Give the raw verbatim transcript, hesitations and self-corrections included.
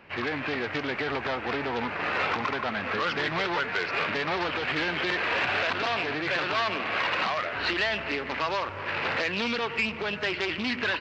Presidente, y decirle qué es lo que ha ocurrido con, concretamente. No es de, nuevo, de nuevo el presidente... Perdón, perdón. Ahora. Silencio, por favor. El número cincuenta y seis mil trescientos...